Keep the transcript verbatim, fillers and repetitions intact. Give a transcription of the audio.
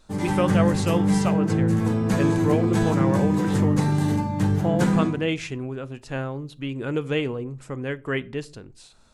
We felt ourselves solitary, enthroned upon our own resources, all combination with other towns being unavailing from their great distance.